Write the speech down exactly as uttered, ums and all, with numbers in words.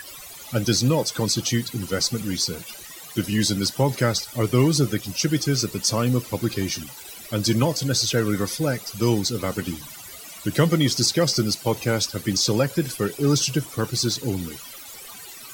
and does not constitute investment research. The views in this podcast are those of the contributors at the time of publication and do not necessarily reflect those of Aberdeen. The companies discussed in this podcast have been selected for illustrative purposes only.